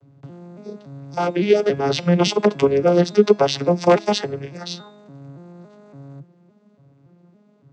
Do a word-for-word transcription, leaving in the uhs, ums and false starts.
Habría además menos oportunidades de toparse con fuerzas enemigas.